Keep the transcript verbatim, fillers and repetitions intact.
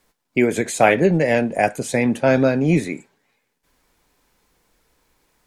He was excited and at the same time uneasy.